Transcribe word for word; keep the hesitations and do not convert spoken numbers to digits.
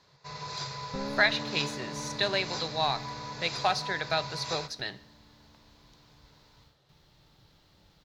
Fresh cases, still able to walk, they clustered about the spokesman.